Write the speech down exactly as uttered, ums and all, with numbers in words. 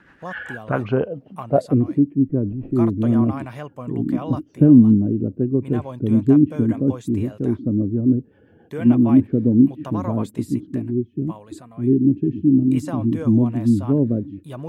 Także ta encyklika dzisiaj karttoja on aina helpoin lukea lattialla. Minä voin työntää pöydän pois tieltä. Työnnä vain, mutta varovasti sitten, Pauli sanoi. Isä on työhuoneessaan ja